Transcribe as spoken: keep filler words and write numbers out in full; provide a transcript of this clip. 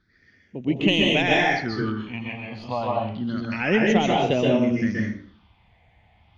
But we, we came, came back, back to it, and it's like, you know, I didn't try to sell anything.